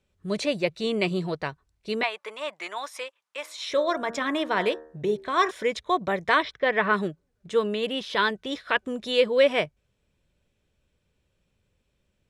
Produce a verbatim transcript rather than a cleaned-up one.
मुझे यकीन नहीं होता कि मैं इतने दिनों से इस शोर मचाने वाले बेकार फ्रिज को बर्दाश्त कर रहा हूँ जो मेरी शांति खत्म किए हुए है।